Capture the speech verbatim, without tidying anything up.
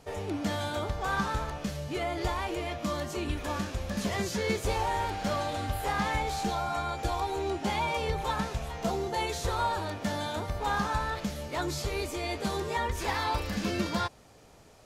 的话越来越国际化，全世界都在说东北话，东北说的话让世界都鸟叫。